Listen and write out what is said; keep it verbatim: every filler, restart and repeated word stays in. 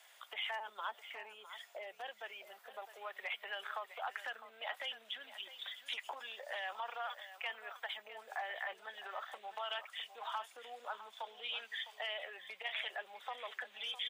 اقتحام عسكري بربري من قبل قوات الاحتلال الخاصة. أكثر من مئتين جندي في كل مرة كانوا يقتحمون المسجد الأقصى المبارك، يحاصرون المصلين بداخل المصلى القبلي